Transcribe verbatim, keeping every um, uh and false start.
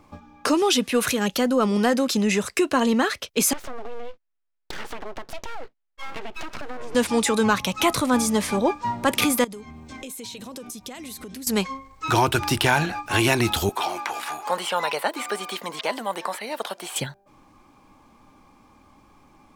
Comment j'ai pu offrir un cadeau à mon ado qui ne jure que par les marques, et ça sans me ruiner grâce à Grand Optical. Avec quatre-vingt-dix-neuf montures de marque à quatre-vingt-dix-neuf euros, pas de crise d'ado. Et c'est chez Grand Optical jusqu'au douze mai. Grand Optical, rien n'est trop grand pour vous. Conditions en magasin, dispositif médical, demandez conseil à votre opticien.